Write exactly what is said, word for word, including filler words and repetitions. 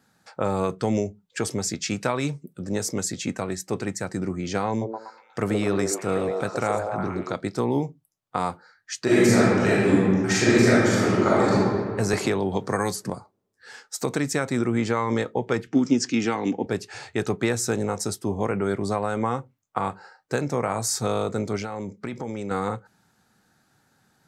tomu, čo sme si čítali. Dnes sme si čítali stotridsiaty druhý žalm, prvý list Petra, druhú kapitolu a štyridsiatu štvrtú kapitolu Ezechielovho proroctva. stotridsiaty druhý žalm je opäť pútnický žalm, opäť je to pieseň na cestu hore do Jeruzaléma a tento raz, tento žalm pripomína